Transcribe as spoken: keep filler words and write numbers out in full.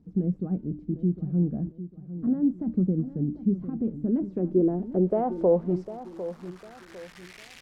is most likely to be due to hunger. An unsettled infant whose habits are less regular and therefore whose